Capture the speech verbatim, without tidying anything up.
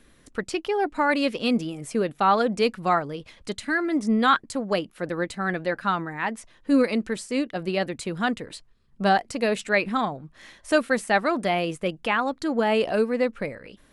A particular party of Indians who had followed Dick Varley determined not to wait for the return of their comrades, who were in pursuit of the other two hunters, but to go straight home. So for several days they galloped away over the prairie.